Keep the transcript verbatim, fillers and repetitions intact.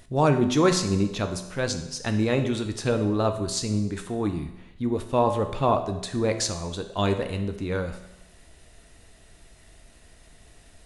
While rejoicing in each other's presence, and the angels of eternal love were singing before you, you were farther apart than two exiles at either end of the earth.